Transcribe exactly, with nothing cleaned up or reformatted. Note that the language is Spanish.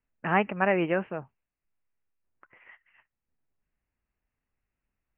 Ay, qué maravilloso.